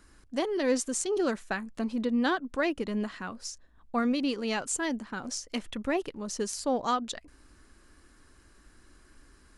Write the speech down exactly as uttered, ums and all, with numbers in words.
Then there is the singular fact that he did not break it in the house, or immediately outside the house, if to break it was his sole object.